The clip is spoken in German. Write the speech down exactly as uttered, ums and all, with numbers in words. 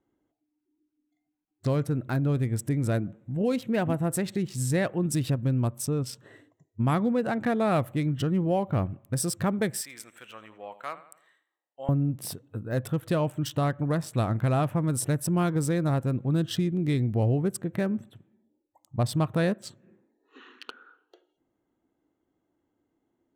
Sollte ein eindeutiges Ding sein. Wo ich mir aber tatsächlich sehr unsicher bin, Matze, ist Magomed Ankalaev gegen Johnny Walker. Es ist Comeback-Season für Johnny Walker. Und er trifft ja auf einen starken Wrestler. Ankalaev haben wir das letzte Mal gesehen, da hat er Unentschieden gegen Błachowicz gekämpft. Was macht er jetzt?